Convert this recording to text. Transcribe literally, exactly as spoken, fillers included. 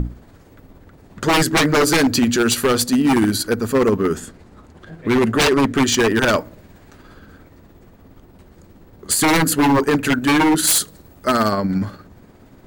please bring those in, teachers, for us to use at the photo booth. We would greatly appreciate your help. Students, we will introduce um,